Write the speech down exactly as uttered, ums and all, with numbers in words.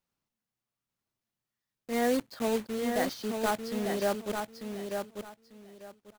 Mary told me that she thought to meet up with